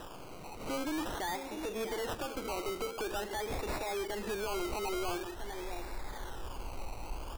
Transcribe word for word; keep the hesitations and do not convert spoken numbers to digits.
Blwyddyn nesaf, bydd yr ysgol i fod yn digwydd ar daith y llwyd am hynod amalion.